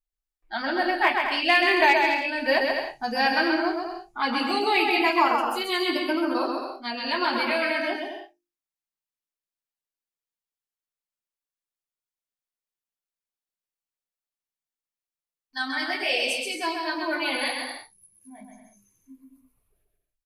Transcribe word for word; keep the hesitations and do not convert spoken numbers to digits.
നമ്മൾ നല്ല കട്ടിയിലാണ് ഉണ്ടാക്കിയിരിക്കുന്നത്. അത് കാരണം നമ്മൾ അധികം ഒഴിക്കണ്ട, കുറച്ച് ഞാൻ എടുക്കുന്നുള്ളൂ. നല്ല മധുരമുള്ളത്. നമ്മളിത് ടേസ്റ്റ് ചെയ്ത് നോക്കാൻ കൂടിയാണ്.